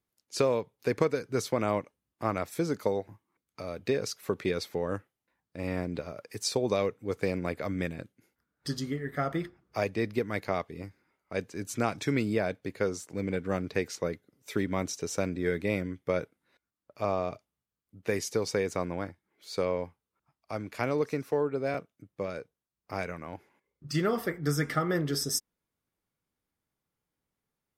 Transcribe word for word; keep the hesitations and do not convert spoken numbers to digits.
So they put this one out on a physical uh, disc for P S four, and uh, it sold out within like a minute. Did you get your copy? I did get my copy. I, it's not to me yet because limited run takes like three months to send you a game, but uh, they still say it's on the way. So I'm kind of looking forward to that, but I don't know. Do you know if it does it come in just a